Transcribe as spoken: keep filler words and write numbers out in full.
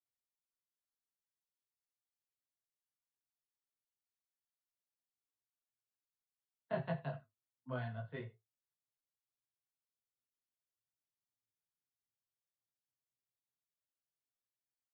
Bueno, sí.